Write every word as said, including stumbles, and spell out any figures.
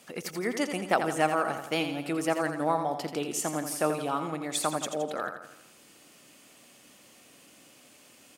It's weird to think that was ever a thing. Like, it was ever normal to date someone so young when you're so much older.